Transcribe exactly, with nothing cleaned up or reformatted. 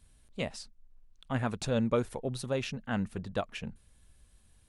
Yes, I have a turn both for observation and for deduction.